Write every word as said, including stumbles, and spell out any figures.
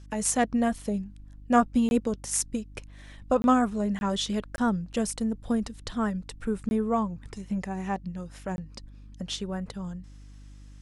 I said nothing, not being able to speak, but marveling how she had come just in the point of time to prove me wrong to think I had no friend, and she went on.